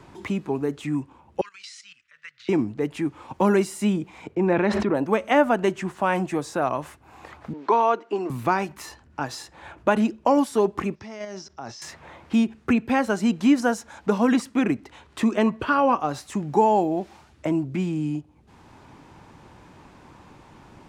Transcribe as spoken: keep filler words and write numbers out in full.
people that you always see at the gym, that you always see in a restaurant, wherever that you find yourself, God invites us, but He also prepares us. He prepares us. He gives us the Holy Spirit to empower us to go and be